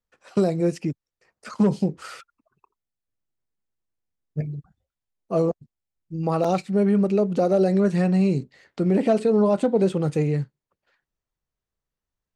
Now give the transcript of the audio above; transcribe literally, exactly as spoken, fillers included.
Language की। तो और महाराष्ट्र में भी मतलब ज्यादा लैंग्वेज है नहीं, तो मेरे ख्याल से अरुणाचल प्रदेश होना चाहिए।